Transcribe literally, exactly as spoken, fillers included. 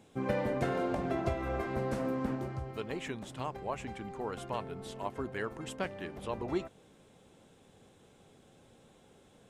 The nation's top Washington correspondents offer their perspectives on the week.